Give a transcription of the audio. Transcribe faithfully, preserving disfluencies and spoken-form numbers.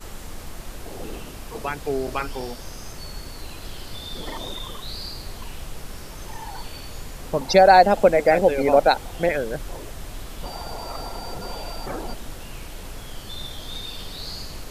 บ้านปูบ้านปูผมเชื่อได้ถ้าคนในแก๊งผมมีรถอ่ะไม่เออ